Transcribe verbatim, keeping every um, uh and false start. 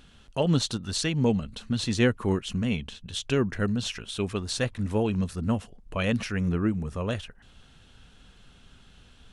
Almost at the same moment, Missus Eyrecourt's maid disturbed her mistress over the second volume of the novel by entering the room with a letter.